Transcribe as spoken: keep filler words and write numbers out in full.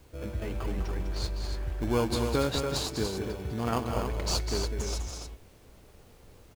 and Acorn Drinks, the world's first distilled non-alcoholic spirits.